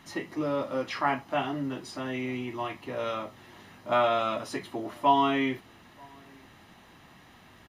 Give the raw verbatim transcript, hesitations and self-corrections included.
particular uh, trad pattern, let's say like uh, uh, a six four five,